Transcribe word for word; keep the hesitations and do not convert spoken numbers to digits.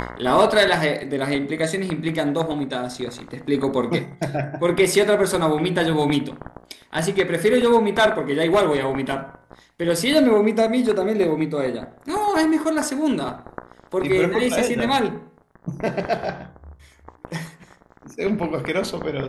La otra de las, de las implicaciones implican dos vomitadas sí o sí. Te explico por qué. Porque si otra persona vomita, yo vomito. Así que prefiero yo vomitar porque ya igual voy a vomitar. Pero si ella me vomita a mí, yo también le vomito a ella. No, es mejor la segunda. Porque nadie se siente mal. Es un poco asqueroso, pero